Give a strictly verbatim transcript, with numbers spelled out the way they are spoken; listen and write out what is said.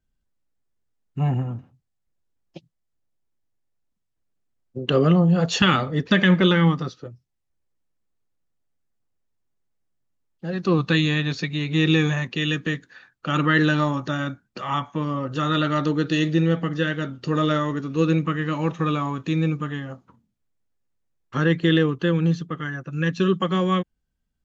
हम्म। Double हो गया, अच्छा। इतना केमिकल लगा हुआ था उस पर? यार ये तो होता ही है, जैसे कि केले हैं, केले पे कार्बाइड लगा होता है। तो आप अ, ज्यादा लगा दोगे तो एक दिन में पक जाएगा, थोड़ा लगाओगे तो दो दिन पकेगा, और थोड़ा लगाओगे तीन दिन में पकेगा। हरे केले होते हैं, उन्हीं से पकाया जाता है, नेचुरल पका हुआ।